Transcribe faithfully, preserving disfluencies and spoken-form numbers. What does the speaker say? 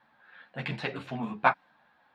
They can take the form of a back